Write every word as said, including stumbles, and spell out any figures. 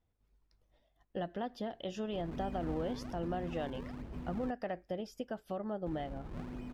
La platja és orientada a l'oest al mar Jònic, amb una característica forma d'omega.